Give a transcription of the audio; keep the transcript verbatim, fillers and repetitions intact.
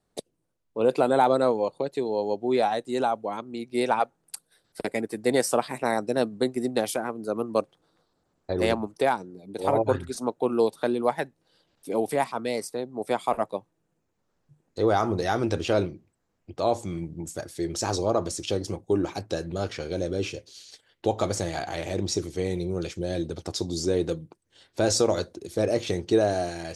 ونطلع نلعب انا واخواتي وابويا عادي يلعب وعمي يجي يلعب. فكانت الدنيا الصراحه، احنا عندنا البنج دي بنعشقها من زمان برضو. حلو هي ده. ممتعه، بتحرك اه. برضو جسمك كله وتخلي الواحد في وفيها حماس، فاهم، وفيها حركه. ايوه يا عم، ده يا عم انت بشغل، انت اه في في مساحه صغيره بس بتشغل جسمك كله، حتى دماغك شغاله يا باشا. توقع مثلا هي- هيرمي السيف فين، يمين ولا شمال، ده بتصده ازاي، ده ب- فيها سرعه، فيها الاكشن كده،